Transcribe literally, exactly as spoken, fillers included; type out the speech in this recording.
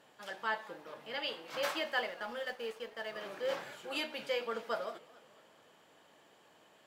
நாங்கள் பார்க்கின்றோம். எனவே தேசிய தலைவர் தமிழீழ தேசிய தலைவருக்கு உயிர் பிச்சை கொடுப்பதோ